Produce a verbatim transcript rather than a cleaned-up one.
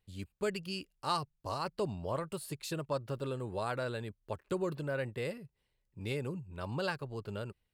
ఇప్పటికీ ఆ పాత మొరటు శిక్షణ పద్ధతులను వాడాలని పట్టుబడుతున్నారంటే నేను నమ్మలేకపోతున్నాను.